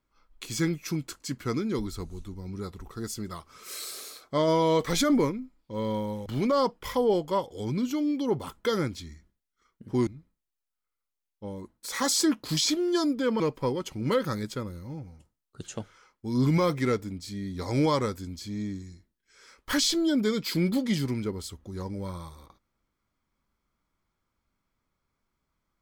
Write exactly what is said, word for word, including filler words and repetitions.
기생충 특집편은 여기서 모두 마무리하도록 하겠습니다. 어, 다시 한번 어, 문화 파워가 어느 정도로 막강한지 보여준 어, 사실 구십 년대 문화 파워가 정말 강했잖아요. 그렇죠. 뭐 음악이라든지 영화라든지 팔십 년대는 중국이 주름 잡았었고 영화